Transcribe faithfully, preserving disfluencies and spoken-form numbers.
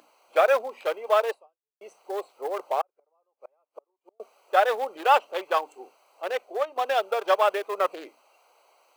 જ્યારે હું શનિવારે ઈસ્ટ કોસ્ટ રોડ પાર કરવાનો પ્રયાસ કરું છું ત્યારે હું નિરાશ થઈ જાઉં છું અને કોઈ મને અંદર જવા દેતું નથી.